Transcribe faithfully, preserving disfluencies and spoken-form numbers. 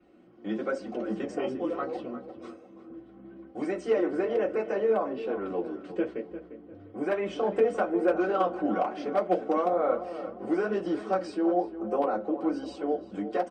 Il n'était pas si compliqué que ça. C'est une fraction. Vous étiez, vous aviez la tête ailleurs, Michel, aujourd'hui. Tout à fait. Vous avez chanté, ça vous a donné un coup, là. Je sais pas pourquoi. Vous avez dit fraction dans la composition du quatre.